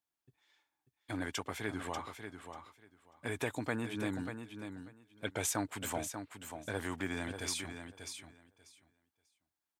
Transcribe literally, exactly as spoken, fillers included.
Et on n'avait toujours pas fait les devoirs. Elle était accompagnée d'une amie. Elle passait en coup de vent. Elle avait oublié des invitations.